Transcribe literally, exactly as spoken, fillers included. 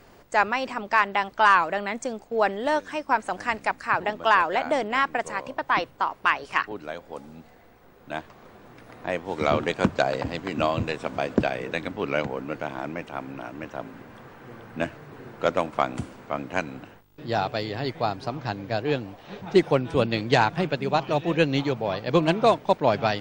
จะไม่ทำการดังกล่าวดังนั้นจึงควรเลิกให้ความสำคัญกับข่าวดังกล่าวและเดินหน้าประชาธิปไตยต่อไปค่ะพูดหลายหนนะให้พวกเราได้เข้าใจให้พี่น้องได้สบายใจท่านก็พูดหลายหนว่าทหารไม่ทำนานไม่ทำนะก็ต้องฟังฟังท่านอย่าไปให้ความสำคัญกับเรื่องที่คนส่วนหนึ่งอยากให้ปฏิวัติเราพูดเรื่องนี้อยู่บ่อยไอ้พวกนั้นก็ก็ปล่อยไป